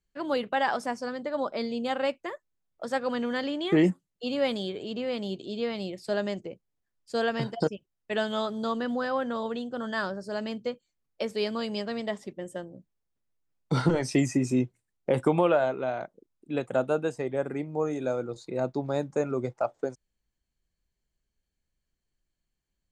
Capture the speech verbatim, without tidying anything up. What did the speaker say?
como ir para, o sea, solamente como en línea recta, o sea, como en una línea, Sí. ir y venir, ir y venir, ir y venir, solamente, solamente así, pero no, no me muevo, no brinco, no nada, o sea, solamente estoy en movimiento mientras estoy pensando. Sí, sí, sí. Es como la, la, le tratas de seguir el ritmo y la velocidad a tu mente en lo que estás pensando.